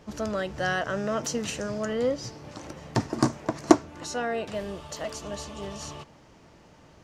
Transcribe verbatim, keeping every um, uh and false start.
Something like that. I'm not too sure what it is. Sorry, again, text messages.